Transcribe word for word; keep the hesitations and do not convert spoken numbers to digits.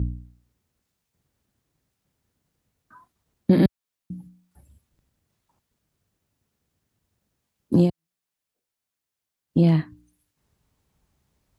Mhm. Iya. Iya.